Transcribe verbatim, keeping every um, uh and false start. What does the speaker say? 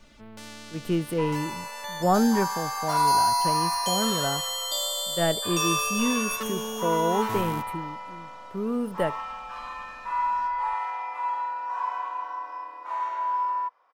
which is a wonderful formula, Chinese formula, that it is used to hold and to improve the